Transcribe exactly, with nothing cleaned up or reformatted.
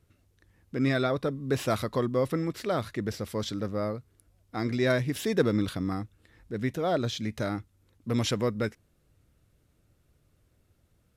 וניהלה אותה בסך הכל באופן מוצלח, כי בסופו של דבר אנגליה הפסידה במלחמה וויתרה על השליטה במושבות בית